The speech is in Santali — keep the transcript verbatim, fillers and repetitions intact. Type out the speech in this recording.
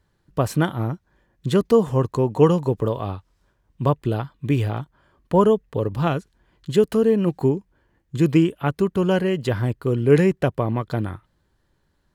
ᱯᱟᱥᱱᱟᱜᱼᱟ, ᱡᱚᱛᱚ ᱦᱚᱲᱠᱚ ᱜᱚᱲᱚ ᱜᱚᱯᱲᱚᱜᱼᱟ ᱾ ᱵᱟᱯᱞᱟ ᱵᱤᱦᱟᱹ ᱯᱚᱨᱚᱵᱽ ᱯᱚᱨᱵᱷᱟᱥ ᱡᱚᱛᱚᱨᱮ ᱱᱩᱠᱩ ᱡᱩᱫᱤ ᱟᱹᱛᱩ ᱴᱚᱞᱟᱨᱮ ᱡᱟᱦᱟᱸᱭ ᱠᱚ ᱞᱟᱹᱲᱦᱟᱹᱭ ᱛᱟᱯᱟᱢ ᱟᱠᱟᱱᱟ